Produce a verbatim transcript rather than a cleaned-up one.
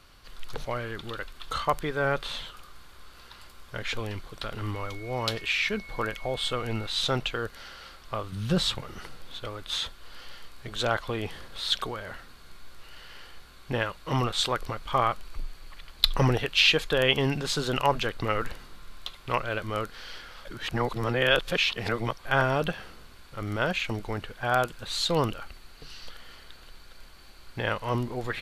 If I were to copy that, actually, and put that in my Y, it should put it also in the center of this one. So it's exactly square. Now, I'm going to select my pot. I'm going to hit Shift A, and this is in object mode, not edit mode. Add a mesh. I'm going to add a cylinder. Now, I'm over